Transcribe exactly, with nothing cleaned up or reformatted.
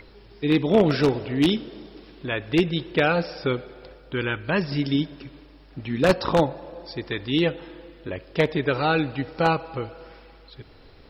Célébrons aujourd'hui la dédicace de la basilique du Latran, c'est-à-dire la cathédrale du pape, cette